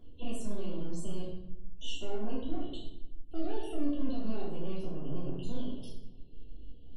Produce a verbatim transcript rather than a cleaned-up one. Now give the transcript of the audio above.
History said, sure we could. From the point of view of the gentleman in the plate,